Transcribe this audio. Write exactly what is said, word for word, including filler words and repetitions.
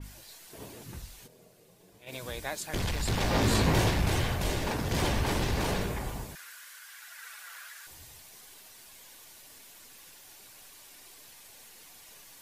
Anyway, that's how this goes.